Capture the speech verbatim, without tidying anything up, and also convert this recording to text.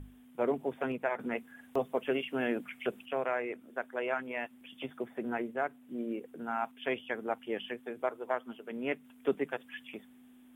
warunków sanitarnych. Rozpoczęliśmy już przedwczoraj zaklejanie przycisków sygnalizacji na przejściach dla pieszych. To jest bardzo ważne, żeby nie dotykać przycisków.